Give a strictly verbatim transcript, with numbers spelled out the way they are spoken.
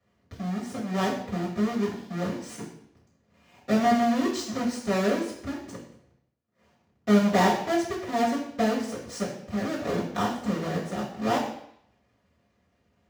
Some white paper with here, see. And on each the story is printed. And that was because it boasted so terribly afterwards of what